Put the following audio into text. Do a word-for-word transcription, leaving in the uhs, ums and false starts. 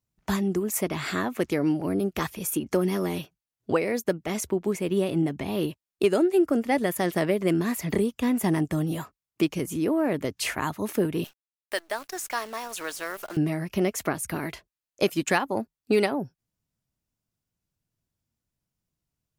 Pan dulce to have with your morning cafecito en L A. Where's the best pupusería in the Bay? ¿Y dónde encontrar la salsa verde más rica en San Antonio? Because you're the travel foodie. The Delta SkyMiles Reserve American Express card. If you travel, you know.